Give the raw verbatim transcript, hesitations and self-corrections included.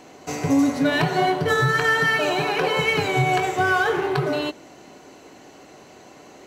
उज्ज्वल